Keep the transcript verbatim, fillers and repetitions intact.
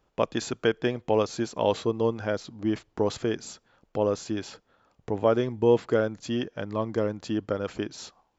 Participating policies are also known as with-profits policies, providing both guaranteed and non-guaranteed benefits.